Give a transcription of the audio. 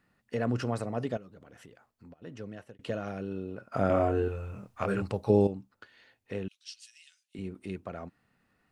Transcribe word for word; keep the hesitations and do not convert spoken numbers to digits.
era mucho más dramática de lo que parecía, ¿vale? Yo me acerqué al, al- a ver un poco el sucedía y, y para